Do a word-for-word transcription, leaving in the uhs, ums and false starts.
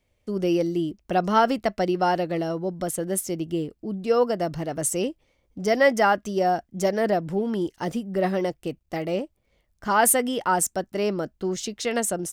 ತುದೆಯಲ್ಲಿ ಪ್ರಭಾವಿತ ಪರಿವಾರಗಳ ಒಬ್ಬ ಸದಸ್ಯರಿಗೆ ಉದ್ಯೋಗದ ಭರವಸೆ, ಜನಜಾತಿಯ ಜನರ ಭೂಮಿ ಅಧಿಗ್ರಹಣಕ್ಕೆ ತಡೆ, ಖಾಸಗಿ ಆಸ್ಪತ್ರೆ ಮತ್ತು ಶಿಕ್ಷಣ ಸಂಸ್ಥೆಗಳ